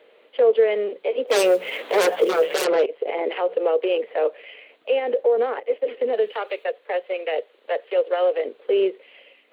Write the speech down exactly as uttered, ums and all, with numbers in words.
children, anything that has to do with families and health and well-being. So, and or not, if there's another topic that's pressing that, that feels relevant, please